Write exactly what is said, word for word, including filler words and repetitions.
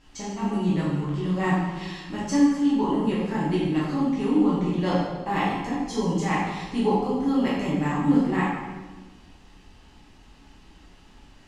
một trăm năm mươi nghìn đồng một kg. Và trong khi Bộ Nông nghiệp khẳng định là không thiếu nguồn thịt lợn tại các chuồng trại, thì Bộ Công Thương lại cảnh báo ngược lại.